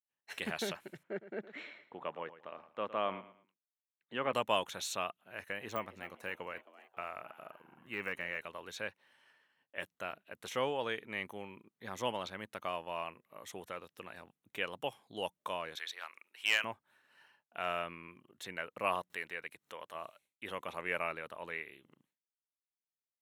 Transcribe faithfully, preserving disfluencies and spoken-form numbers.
kehässä, kuka voittaa. Tota, joka tapauksessa ehkä isoimmat niin takeawayt J V G:n keikalta oli se, että, että show oli niin kuin ihan suomalaiseen mittakaavaan suhteutettuna ihan kelpo luokkaa ja siis ihan hieno. Öm, sinne raahattiin tietenkin tuota, iso kasa vierailijoita, oli